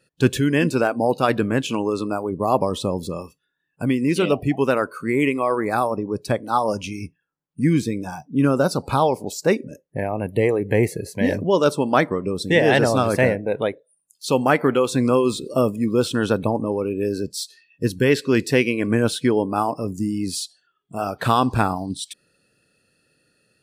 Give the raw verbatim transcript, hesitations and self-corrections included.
to tune into that multidimensionalism that we rob ourselves of. I mean, these yeah. are the people that are creating our reality with technology, using that. You know, that's a powerful statement. Yeah, on a daily basis, man. Yeah, well, that's what microdosing yeah, is. Yeah, I know it's what not I'm like saying, that. but like... So microdosing, those of you listeners that don't know what it is, it's it's basically taking a minuscule amount of these uh, compounds